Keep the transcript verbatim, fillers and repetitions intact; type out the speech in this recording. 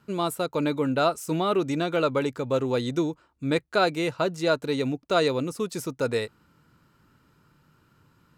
ಮಾಸ ಕೊನೆಗೊಂಡ ಸುಮಾರು ದಿನಗಳ ಬಳಿಕ ಬರುವ ಇದು ಮೆಕ್ಕಾಗೆ ಹಜ್ ಯಾತ್ರೆಯ ಮುಕ್ತಾಯವನ್ನು ಸೂಚಿಸುತ್ತದೆ.